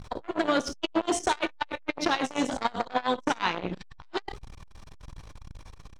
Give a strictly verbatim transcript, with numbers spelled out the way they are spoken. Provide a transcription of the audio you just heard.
one of the most famous sci-fi franchises of all time.